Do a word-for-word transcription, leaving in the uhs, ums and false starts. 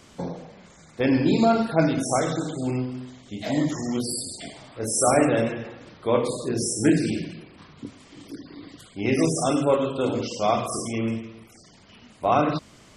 Denn niemand kann die Zeichen tun, die du tust, es sei denn, Gott ist mit ihm. Jesus antwortete und sprach zu ihm: Wahrlich,